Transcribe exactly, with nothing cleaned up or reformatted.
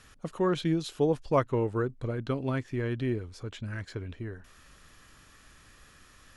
Of course, he is full of pluck over it, but I don't like the idea of such an accident here.